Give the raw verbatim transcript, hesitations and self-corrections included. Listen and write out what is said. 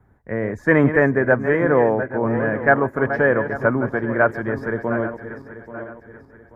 Eh, se ne intende davvero con Carlo Freccero, che saluto e ringrazio di essere con noi.